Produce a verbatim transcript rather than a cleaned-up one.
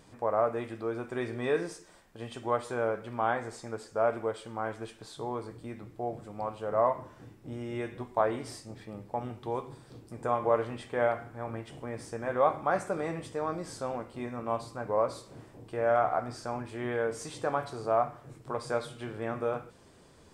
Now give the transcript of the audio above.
Temporada aí de dois a três meses. A gente gosta demais assim da cidade, gosta demais das pessoas aqui, do povo de um modo geral e do país, enfim, como um todo. Então agora a gente quer realmente conhecer melhor, mas também a gente tem uma missão aqui no nosso negócio, que é a missão de sistematizar o processo de venda